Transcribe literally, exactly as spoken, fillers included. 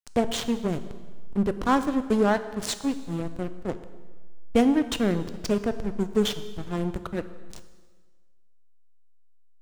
That she went, and deposited the ark discreetly at their foot, then returned to take up her position behind the curtains.